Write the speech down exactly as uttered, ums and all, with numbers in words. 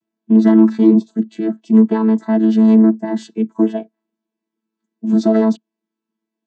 Nous allons créer une structure qui nous permettra de gérer nos tâches et projets. Vous aurez ensuite